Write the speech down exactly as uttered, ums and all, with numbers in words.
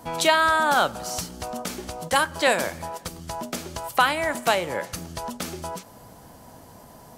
jobs, doctor, firefighter.